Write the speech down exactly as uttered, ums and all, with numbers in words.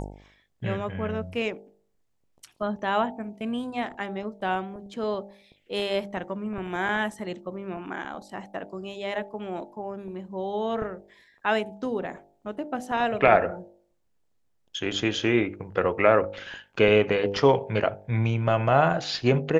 Yo me acuerdo Ujú. que cuando estaba bastante niña, a mí me gustaba mucho eh, estar con mi mamá, salir con mi mamá, o sea, estar con ella era como, como mi mejor aventura. ¿No te pasaba lo Claro. mismo? Sí, sí, sí, pero claro, que de hecho, mira, mi mamá siempre